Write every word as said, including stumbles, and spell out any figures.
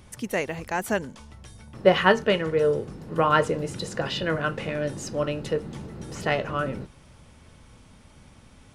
स्किचाइरहेका छन्। There has been a real rise in this discussion around parents wanting to stay at home.